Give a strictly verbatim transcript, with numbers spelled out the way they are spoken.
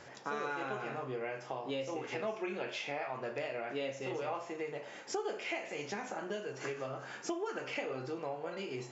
So ah. the table cannot be very tall. Yes, so we yes, cannot yes. bring a chair on the bed, right? Yes, yes, so we yes. all sitting there. So the cats are just under the table. So what the cat will do normally is